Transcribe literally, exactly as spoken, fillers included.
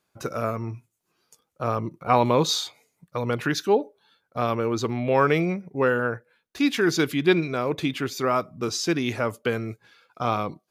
um, um, Alamos Elementary School. Um, it was a morning where teachers, if you didn't know, teachers throughout the city have been um,